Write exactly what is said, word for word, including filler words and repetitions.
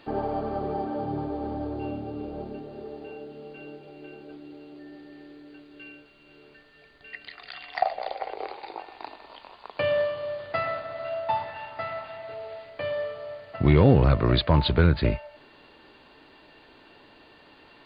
We all have a responsibility.